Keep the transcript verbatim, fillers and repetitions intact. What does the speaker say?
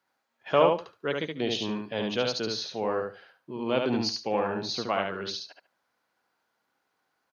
help, recognition, and justice for Lebensborn survivors.